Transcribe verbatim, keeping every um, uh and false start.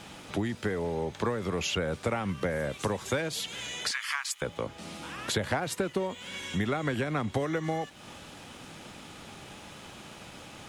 που είπε ο πρόεδρος Τραμπ προχθές, ξεχάστε το. Ξεχάστε το, μιλάμε για έναν πόλεμο